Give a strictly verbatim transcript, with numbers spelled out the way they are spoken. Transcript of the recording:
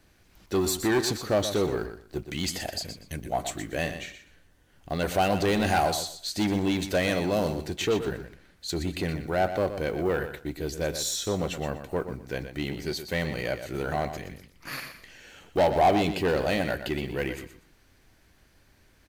Though the spirits have crossed over, the beast hasn't and wants revenge. On their final day in the house, Stephen leaves Diane alone with the children so he can wrap up at work because that's so much more important than being with his family after their haunting. While Robbie and Carol Ann are getting ready for